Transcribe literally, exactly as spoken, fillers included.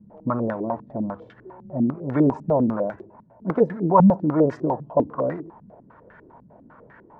money away too much and reinstilling the, I guess one has to reinstill hope, right?